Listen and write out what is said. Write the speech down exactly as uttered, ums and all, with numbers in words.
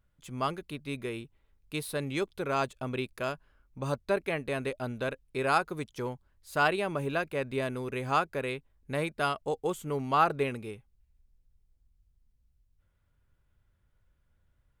'ਚ ਮੰਗ ਕੀਤੀ ਗਈ ਕਿ ਸੰਯੁਕਤ ਰਾਜ ਅਮਰੀਕਾ ਬਹੱਤਰ ਘੰਟਿਆਂ ਦੇ ਅੰਦਰ ਇਰਾਕ ਵਿੱਚੋਂ ਸਾਰੀਆਂ ਮਹਿਲਾ ਕੈਦੀਆਂ ਨੂੰ ਰਿਹਾਅ ਕਰੇ ਨਹੀਂ ਤਾਂ ਉਹ ਉਸ ਨੂੰ ਮਾਰ ਦੇਣਗੇ।